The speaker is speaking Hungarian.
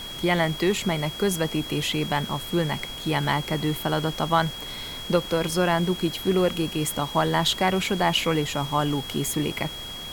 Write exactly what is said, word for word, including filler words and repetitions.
jelentős, melynek közvetítésében a fülnek kiemelkedő feladata van. doktor Zorán Dukics fülorgégészt a halláskárosodásról és a hallókészülékek